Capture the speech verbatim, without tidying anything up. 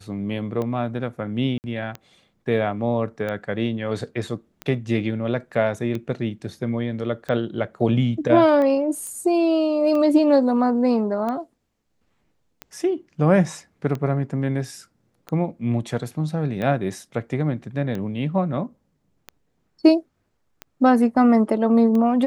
un miembro más de la familia, te da amor, te da cariño, o sea, eso que llegue uno a la casa y el perrito esté moviendo la, cal- la colita, Ay, sí, dime si no es lo más lindo, ¿ah? sí, lo es, pero para mí también es como mucha responsabilidad, es prácticamente tener un hijo, ¿no? Sí, básicamente lo mismo.